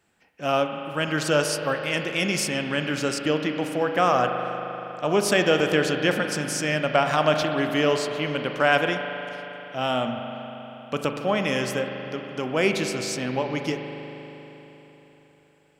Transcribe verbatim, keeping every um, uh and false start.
uh, renders us, or and any sin renders us guilty before God. I would say, though, that there's a difference in sin about how much it reveals human depravity. Um, but the point is that the, the wages of sin, what we get